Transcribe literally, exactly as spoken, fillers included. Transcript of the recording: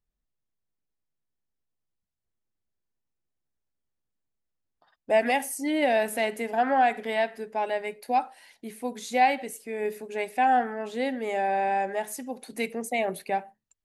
Bah merci, euh, ça a été vraiment agréable de parler avec toi. Il faut que j'y aille parce qu'il faut que j'aille faire à manger, mais euh, merci pour tous tes conseils en tout cas.